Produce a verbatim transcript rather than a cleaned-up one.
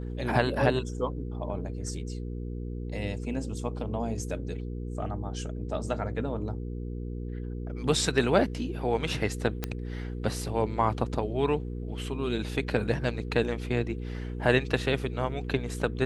هل الاي اي هل والشغل هقول لك يا سيدي. آه في ناس بتفكر ان هو هيستبدله، فانا مش، انت قصدك على كده ولا؟ بص دلوقتي هو مش هيستبدل، بس هو مع تطوره وصوله للفكرة اللي احنا بنتكلم فيها دي، هل انت شايف ان هو ممكن يستبدل؟